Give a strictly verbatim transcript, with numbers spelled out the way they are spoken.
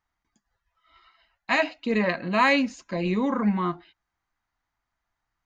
Ähkärä läiska jurma